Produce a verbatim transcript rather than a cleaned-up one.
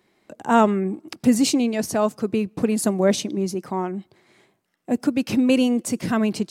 um, positioning yourself could be putting some worship music on. It could be committing to coming to